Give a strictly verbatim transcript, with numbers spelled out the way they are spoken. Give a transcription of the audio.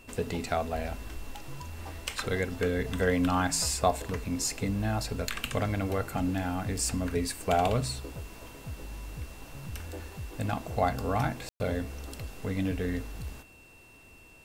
the detailed layer. So we've got a very, very nice soft looking skin now. So that what I'm going to work on now is some of these flowers. They're not quite right, so we're going to do